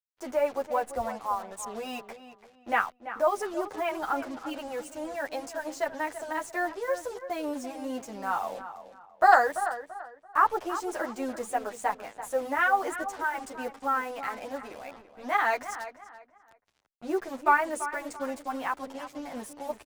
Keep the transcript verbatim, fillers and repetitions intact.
to date with what's going on this week. Now, those of you planning on completing your senior internship next semester, here's some things you need to know. First, applications are due December second, so now is the time to be applying and interviewing. Next, you can find the Spring twenty twenty application in the School of